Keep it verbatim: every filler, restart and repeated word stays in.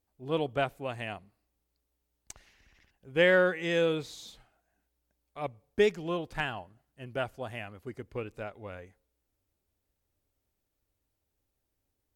little Bethlehem. There is a big little town in Bethlehem, if we could put it that way.